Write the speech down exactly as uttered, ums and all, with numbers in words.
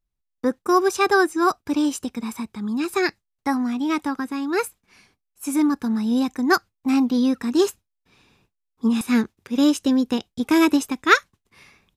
ブックオブシャドウズをプレイしてくださった皆さん、どうもありがとうございます。鈴本真由役の南里優香です。皆さん、プレイしてみていかがでしたか？